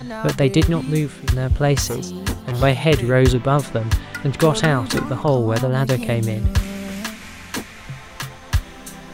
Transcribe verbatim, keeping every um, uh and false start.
but they did not move from their places, and my head rose above them and got out at the hole where the ladder came in.